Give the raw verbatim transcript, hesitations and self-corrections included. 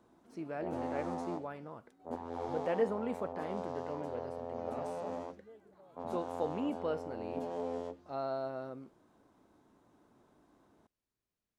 see value in it. I don't see why not. But that is only for time to determine whether something lasts or not. So for me personally, um,